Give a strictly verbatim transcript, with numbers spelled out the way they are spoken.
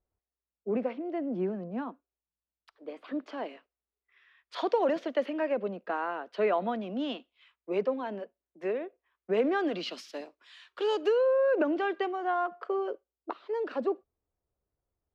우리가 힘든 이유는요, 내 상처예요. 저도 어렸을 때 생각해 보니까 저희 어머님이 외동아들, 외며느리셨어요. 그래서 늘 명절 때마다 그 많은 가족